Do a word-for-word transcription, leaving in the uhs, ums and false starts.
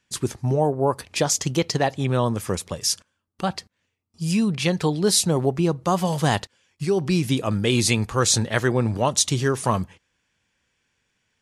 with more work just to get to that email in the first place. But you, gentle listener, will be above all that. You'll be the amazing person everyone wants to hear from.